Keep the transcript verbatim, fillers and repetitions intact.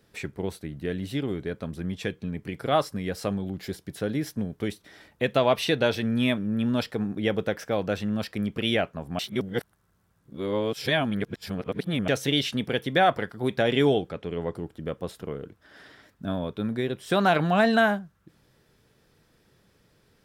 вообще просто идеализируют, я там замечательный, прекрасный, я самый лучший специалист, ну, то есть это вообще даже не немножко, я бы так сказал, даже немножко неприятно в машине. Сейчас речь не про тебя, а про какой-то ореол, который вокруг тебя построили. Вот. Он говорит, все нормально.